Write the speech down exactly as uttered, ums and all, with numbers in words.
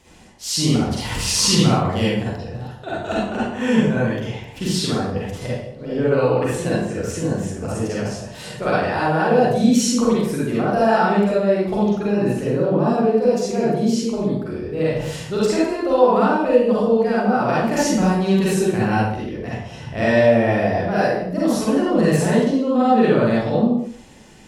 シーマンじゃない。シーマンはゲームなんだよな。なんだっけ、フィッシュマンじゃなくて、いろいろ俺好きなんですよ。好きなんですけど忘れちゃいました。だからね、あの、あれは ディーシー コミックスっていう、またアメリカのコミックなんですけれども、マーベルとは違う ディーシー コミックで、どっちかというと、マーベルの方が、まあ、わりかし万人受けするかなっていうね。えー、まあ、でもそれでもね、最近のマーベルはね、本